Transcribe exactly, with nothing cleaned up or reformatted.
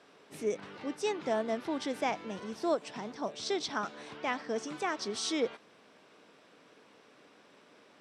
不见得能复制在每一座传统市场，但核心价值是。